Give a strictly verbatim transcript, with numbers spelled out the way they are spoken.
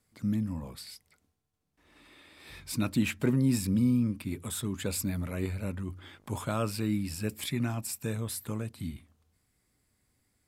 k minulost. Snad již první zmínky o současném Rajhradu pocházejí ze třináctého století.